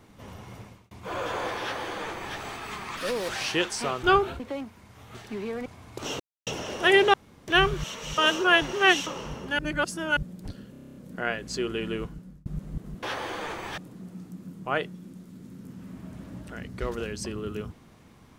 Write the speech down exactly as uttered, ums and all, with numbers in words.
Oh shit, son. No. Anything? You hear any? I hear no. No. No. No. No. All right, Zululu. Why? All right, go over there, Zululu.